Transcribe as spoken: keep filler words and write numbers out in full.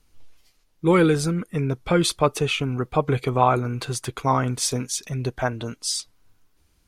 Loyalism in the post-partition Republic of Ireland has declined since independence.